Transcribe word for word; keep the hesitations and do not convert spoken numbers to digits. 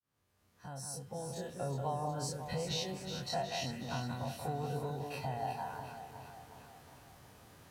has supported Obama's patient protection and affordable care.